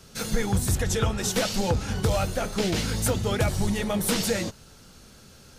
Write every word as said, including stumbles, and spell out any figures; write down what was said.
by uzyskać zielone światło do ataku. Co do rapu nie mam złudzeń.